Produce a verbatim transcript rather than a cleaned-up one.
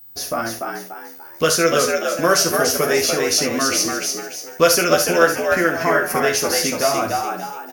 It's fine. Blessed are the merciful, for they shall receive mercy. Blessed are the poor in heart, for they shall see God.